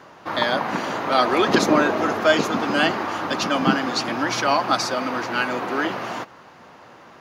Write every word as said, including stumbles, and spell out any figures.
Yeah, but I really just wanted to put a face with the name, let you know my name is Henry Shaw. My cell number is nine oh three,